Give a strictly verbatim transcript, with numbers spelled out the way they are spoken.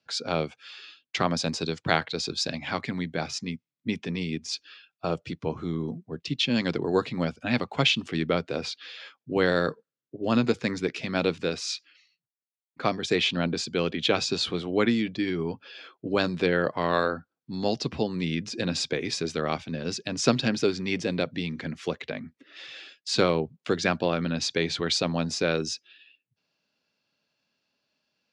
of trauma-sensitive practice of saying, how can we best meet, meet the needs of people who we're teaching or that we're working with? And I have a question for you about this, where one of the things that came out of this conversation around disability justice was, what do you do when there are multiple needs in a space, as there often is, and sometimes those needs end up being conflicting? So, for example, I'm in a space where someone says,